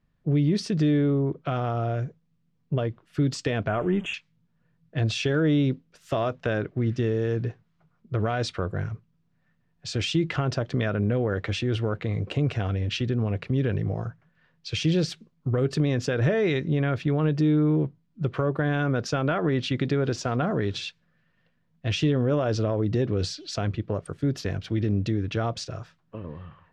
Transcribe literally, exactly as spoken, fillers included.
we used to do uh, like food stamp outreach, and Sherry thought that we did the RISE program. So she contacted me out of nowhere because she was working in King County and she didn't want to commute anymore. So she just wrote to me and said, hey, you know, if you want to do the program at Sound Outreach, you could do it at Sound Outreach. And she didn't realize that all we did was sign people up for food stamps. We didn't do the job stuff. Oh, wow.